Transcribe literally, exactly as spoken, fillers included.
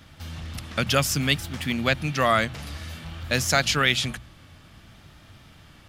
Adjust the mix between wet and dry as saturation